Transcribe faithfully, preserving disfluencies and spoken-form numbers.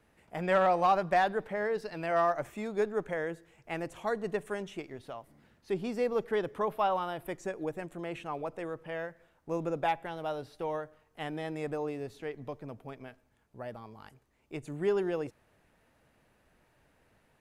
And there are a lot of bad repairs, and there are a few good repairs, and it's hard to differentiate yourself. So he's able to create a profile on iFixit with information on what they repair, a little bit of background about the store, and then the ability to straight book an appointment right online. It's really, really